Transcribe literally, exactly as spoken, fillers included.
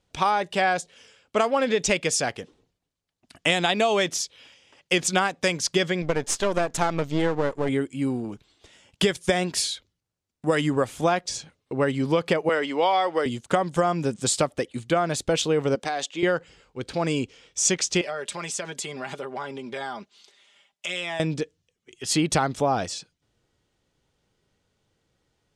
podcast, but I wanted to take a second. And I know it's it's not Thanksgiving, but it's still that time of year where, where you you give thanks, where you reflect, where you look at where you are, where you've come from, the, the stuff that you've done, especially over the past year with twenty sixteen or twenty seventeen rather winding down. And see, time flies.